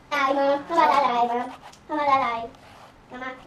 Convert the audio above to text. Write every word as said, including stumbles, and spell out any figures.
Live, mamma la live, mamma la live, mamma